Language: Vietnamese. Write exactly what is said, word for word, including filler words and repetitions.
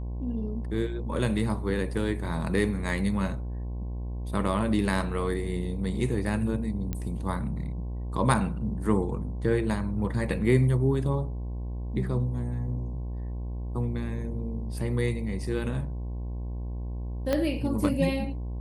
Ừ. Cứ mỗi lần đi học về là chơi cả đêm cả ngày, nhưng mà sau đó là đi làm rồi thì mình ít thời gian hơn, thì mình thỉnh thoảng có bạn rủ chơi làm một hai trận game cho vui thôi, chứ không à, không à, say mê như ngày xưa nữa, Tớ thì nhưng không mà chơi vẫn thích. game.